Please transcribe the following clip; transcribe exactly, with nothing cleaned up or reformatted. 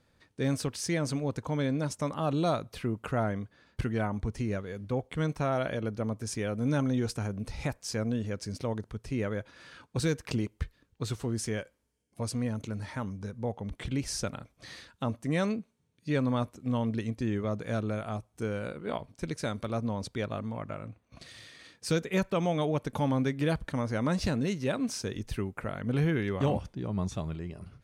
Det är en sorts scen som återkommer i nästan alla true crime-program på tv. Dokumentära eller dramatiserade. Nämligen just det här hetsiga nyhetsinslaget på tv. Och så ett klipp och så får vi se vad som egentligen hände bakom kulisserna. Antingen genom att någon blir intervjuad eller att, ja, till exempel att någon spelar mördaren. Så ett, ett av många återkommande grepp kan man säga. Man känner igen sig i true crime, eller hur Johan? Ja, det gör man sannoliken.